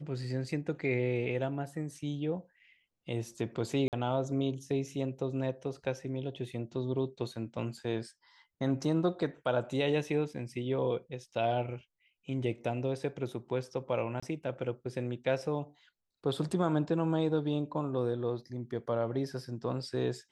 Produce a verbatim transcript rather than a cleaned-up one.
posición siento que era más sencillo. Este, pues sí, ganabas mil seiscientos netos, casi mil ochocientos brutos. Entonces, entiendo que para ti haya sido sencillo estar inyectando ese presupuesto para una cita, pero pues en mi caso, pues últimamente no me ha ido bien con lo de los limpiaparabrisas. Entonces,